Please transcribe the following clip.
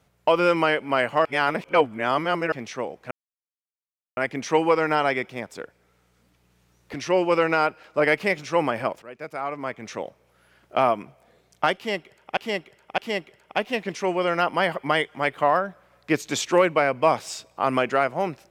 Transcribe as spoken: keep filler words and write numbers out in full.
other than my, my heart. Yeah, no, now I'm, I'm in control. Can I control whether or not I get cancer? Control whether or not, like I can't control my health, right? That's out of my control. Um, I can't, I can't, I can't, I can't control whether or not my, my, my car gets destroyed by a bus on my drive home